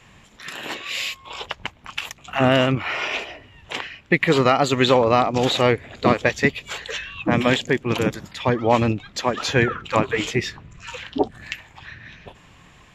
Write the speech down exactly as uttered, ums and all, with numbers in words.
Um, because of that, as a result of that, I'm also diabetic, and most people have heard of type one and type two diabetes.